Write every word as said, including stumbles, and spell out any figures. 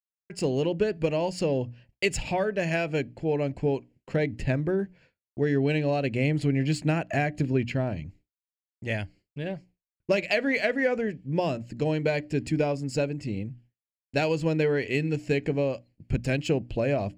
It's a little bit, but also it's hard to have a quote unquote Craig Tember where you're winning a lot of games when you're just not actively trying. Yeah. Yeah. Like every every other month going back to two thousand seventeen, that was when they were in the thick of a potential playoff